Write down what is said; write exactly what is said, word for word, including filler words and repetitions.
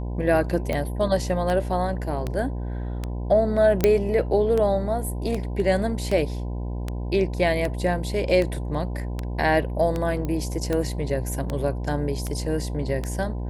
Mülakat, yani son aşamaları falan kaldı. Onlar belli olur olmaz ilk planım şey, ilk yani yapacağım şey ev tutmak. Eğer online bir işte çalışmayacaksam, uzaktan bir işte çalışmayacaksam